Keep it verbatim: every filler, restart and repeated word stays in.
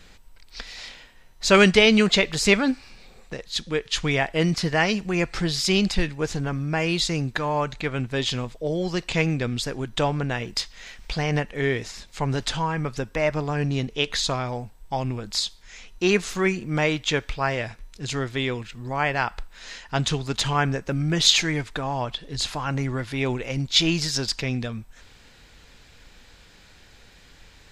So in Daniel chapter seven, that's which we are in today, we are presented with an amazing God-given vision of all the kingdoms that would dominate planet Earth from the time of the Babylonian exile onwards. Every major player is revealed right up until the time that the mystery of God is finally revealed and Jesus' kingdom